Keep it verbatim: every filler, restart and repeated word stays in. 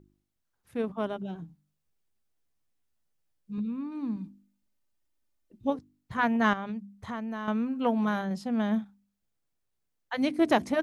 ฟิลพอแล้วแบบอืมพวกทานน้ำทานน้ำลงมาใช่ไหมอันนี้คือจากเทือก